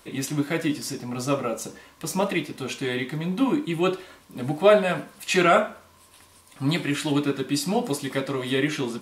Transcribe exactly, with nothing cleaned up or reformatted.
Если вы хотите с этим разобраться, посмотрите то, что я рекомендую. И вот буквально вчера мне пришло вот это письмо, после которого я решил записать